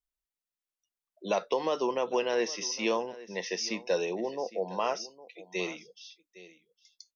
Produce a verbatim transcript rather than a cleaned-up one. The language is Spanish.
La toma de una buena decisión necesita de uno o más criterios.